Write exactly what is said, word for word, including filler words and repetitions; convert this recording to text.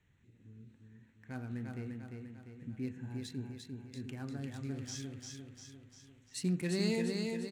Claramente empieza así, el que habla es Dios. Sin querer,